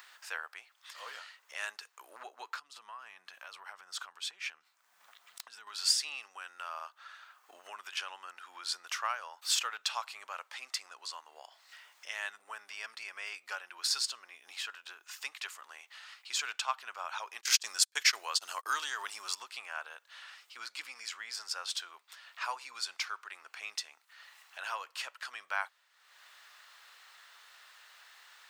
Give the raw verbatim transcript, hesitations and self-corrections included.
therapy. Oh, yeah. And what, what comes to mind as we're having this conversation is there was a scene when uh, one of the gentlemen who was in the trial started talking about a painting that was on the wall. And when the M D M A got into his system and he, and he started to think differently, he started talking about how interesting this picture was and how earlier when he was looking at it, he was giving these reasons as to how he was interpreting the painting and how it kept coming back.